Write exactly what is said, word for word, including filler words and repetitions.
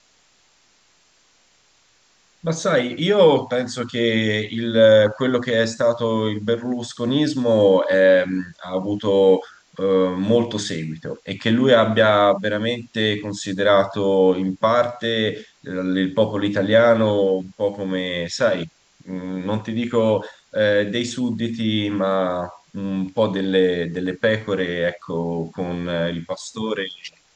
Ma sai, io penso che il- quello che è stato il berlusconismo ehm, ha avuto eh, molto seguito e che lui abbia veramente considerato in parte eh, il popolo italiano un po' come, sai, mh, non ti dico eh, dei sudditi, ma un po' delle, delle pecore, ecco, con eh, il pastore.